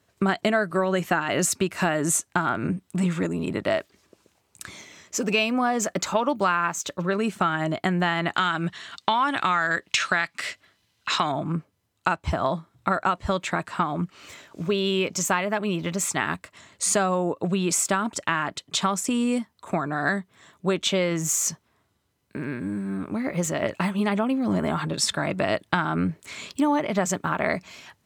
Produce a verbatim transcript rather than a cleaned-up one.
my inner girly thighs because um, they really needed it. So the game was a total blast, really fun. And then um, on our trek home, uphill, our uphill trek home, we decided that we needed a snack. So we stopped at Chelsea Corner, which is... Mm, where is it? I mean, I don't even really know how to describe it. Um, you know what? It doesn't matter.